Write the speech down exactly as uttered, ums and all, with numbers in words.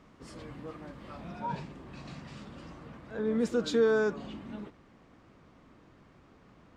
Ами, мисля, че